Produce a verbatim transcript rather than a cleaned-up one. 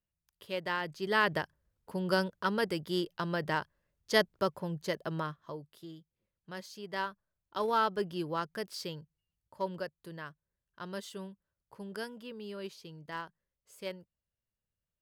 ꯈꯦꯗꯥ ꯖꯤꯂꯥꯗ ꯈꯨꯡꯒꯪ ꯑꯃꯗꯒꯤ ꯑꯃꯗ ꯆꯠꯄ ꯈꯣꯡꯆꯠ ꯑꯃ ꯍꯧꯈꯤ, ꯃꯁꯤꯗ ꯑꯋꯥꯕꯒꯤ ꯋꯥꯀꯠꯁꯤꯡ ꯈꯣꯝꯒꯠꯇꯨꯅ ꯑꯃꯁꯨꯡ ꯈꯨꯡꯒꯪꯒꯤ ꯃꯤꯑꯣꯏꯁꯤꯡꯗ ꯁꯦꯟ